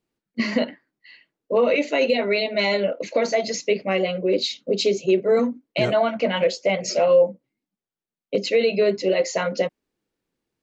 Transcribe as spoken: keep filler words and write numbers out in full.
Well, if I get really mad, of course, I just speak my language, which is Hebrew, and yep. no one can understand. So it's really good to like sometimes